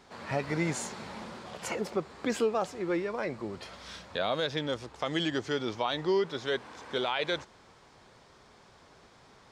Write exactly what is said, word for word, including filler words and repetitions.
Herr Gries, erzählen Sie mir ein bisschen was über Ihr Weingut. Ja, wir sind ein familiengeführtes Weingut. Das wird geleitet